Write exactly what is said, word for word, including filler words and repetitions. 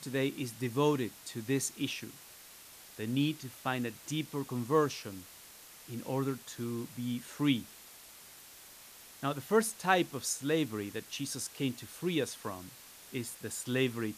today is devoted to this issue, the need to find a deeper conversion in order to be free. Now, the first type of slavery that Jesus came to free us from is the slavery